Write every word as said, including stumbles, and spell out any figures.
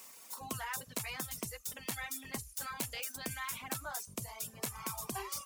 Cool out with the family, sipping, reminiscing on days when I had a Mustang and I was